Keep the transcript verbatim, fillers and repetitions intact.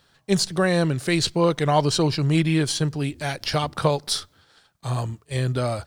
Instagram and Facebook and all the social media, simply at Chop Cults. Um, and uh,